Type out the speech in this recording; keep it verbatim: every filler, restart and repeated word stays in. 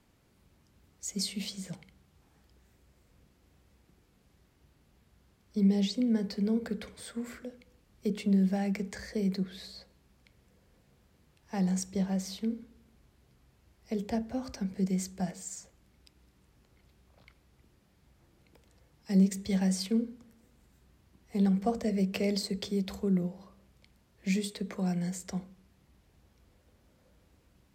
C'est suffisant. Imagine maintenant que ton souffle est une vague très douce. À l'inspiration, elle t'apporte un peu d'espace. À l'expiration, elle emporte avec elle ce qui est trop lourd, juste pour un instant.